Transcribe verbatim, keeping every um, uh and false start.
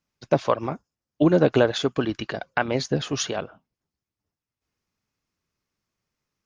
En certa forma, una declaració política, a més de social.